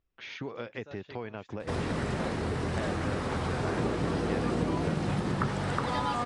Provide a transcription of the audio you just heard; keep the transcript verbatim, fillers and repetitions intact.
Şu e, Çok güzel eti, şey toynakla konuştuk. eti. Evet, evet.